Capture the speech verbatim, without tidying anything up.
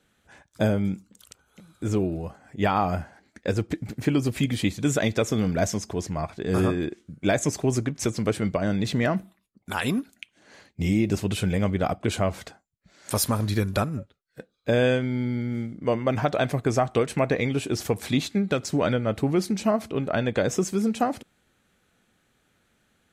Ähm, so, ja, also P- Philosophiegeschichte, das ist eigentlich das, was man im Leistungskurs macht. Äh, Leistungskurse gibt's ja zum Beispiel in Bayern nicht mehr. Nein? Nee, das wurde schon länger wieder abgeschafft. Was machen die denn dann? Ähm, man, man hat einfach gesagt, Deutsch, Mathe, Englisch ist verpflichtend, dazu eine Naturwissenschaft und eine Geisteswissenschaft.